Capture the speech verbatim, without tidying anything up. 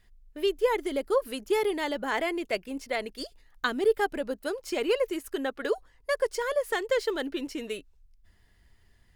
విద్యార్థులకు విద్యా రుణాల భారాన్ని తగ్గించడానికి అమెరికా ప్రభుత్వం చర్యలు తీసుకున్నప్పుడు నాకు చాలా సంతోషమనిపించింది.